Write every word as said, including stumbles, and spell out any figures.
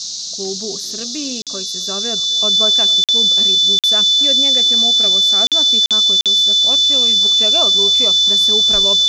klubu u Srbiji koji se zove odbojkaški klub Ribnica. I od njega ćemo upravo saznati kako je to sve počelo i zbog čega je odlučio da se upravo